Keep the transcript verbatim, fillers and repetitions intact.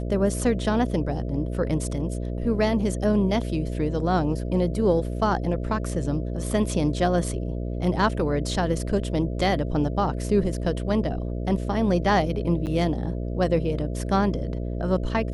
There was Sir Jonathan Bratton, for instance, who ran his own nephew through the lungs in a duel fought in a paroxysm of sentient jealousy, and afterwards shot his coachman dead upon the box through his coach window, and finally died in Vienna, whether he had absconded, of a pike